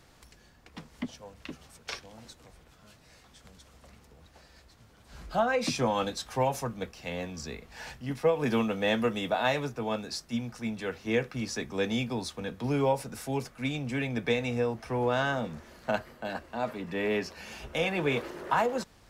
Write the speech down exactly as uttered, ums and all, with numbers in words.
Sean Crawford, Sean, it's Crawford. Hi, Sean, it's Crawford. Hi, Sean, it's Crawford Mackenzie. You probably don't remember me, but I was the one that steam cleaned your hairpiece at Gleneagles when it blew off at the fourth green during the Benny Hill Pro-Am. Happy days. Anyway, I was...